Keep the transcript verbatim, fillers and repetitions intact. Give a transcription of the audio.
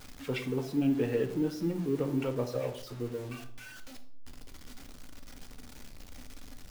verschlossenen Behältnissen oder unter Wasser aufzubewahren.